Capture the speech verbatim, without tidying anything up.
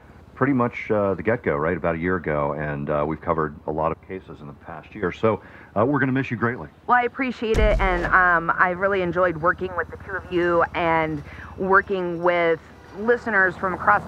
pretty much uh, the get-go, right, about a year ago, and uh, we've covered a lot of cases in the past year, so uh, we're going to miss you greatly. Well, I appreciate it, and um, I really enjoyed working with the two of you and working with listeners from across